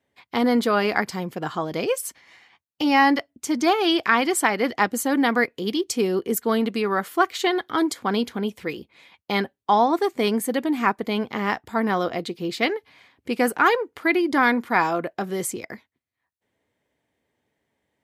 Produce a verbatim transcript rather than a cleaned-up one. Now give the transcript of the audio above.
and enjoy our time for the holidays. And today I decided episode number eighty-two is going to be a reflection on twenty twenty-three and all the things that have been happening at Parnello Education, because I'm pretty darn proud of this year.